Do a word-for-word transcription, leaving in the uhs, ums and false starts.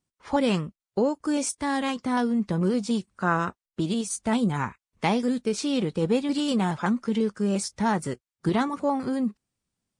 フォレン、オークエスターライターウントムージーカー、ビリー・スタイナー、ダイグルテシール・テベルリーナー・ファンクルークエスターズ、グラモフォンウン。